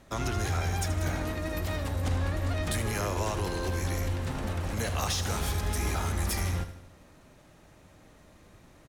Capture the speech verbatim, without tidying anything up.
Andır nihayetinde. Dünya var olalı beri ne aşk affetti ihaneti,